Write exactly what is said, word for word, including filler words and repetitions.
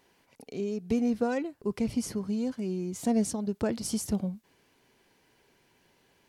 et bénévole au Café Sourire et Saint-Vincent-de-Paul de Sisteron.